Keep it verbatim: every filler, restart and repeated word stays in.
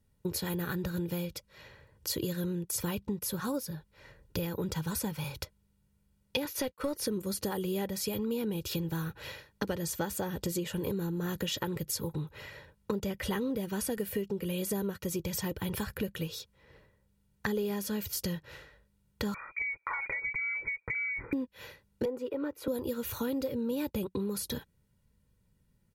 zu einer anderen Welt, zu ihrem zweiten Zuhause, der Unterwasserwelt. Erst seit kurzem wusste Alea, dass sie ein Meermädchen war, aber das Wasser hatte sie schon immer magisch angezogen, und der Klang der wassergefüllten Gläser machte sie deshalb einfach glücklich. Alea seufzte, doch wenn sie immerzu an ihre Freunde im Meer denken musste.